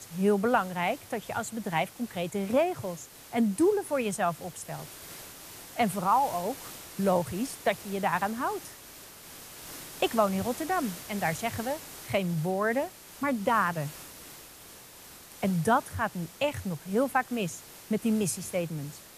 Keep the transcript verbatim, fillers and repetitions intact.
heel belangrijk dat je als bedrijf concrete regels en doelen voor jezelf opstelt. En vooral ook, logisch, dat je je daaraan houdt. Ik woon in Rotterdam en daar zeggen we geen woorden, maar daden. En dat gaat nu echt nog heel vaak mis met die missiestatements.